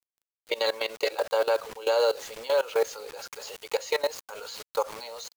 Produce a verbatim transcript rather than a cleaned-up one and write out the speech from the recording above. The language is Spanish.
Finalmente, la tabla acumulada definió el resto de las clasificaciones a los torneos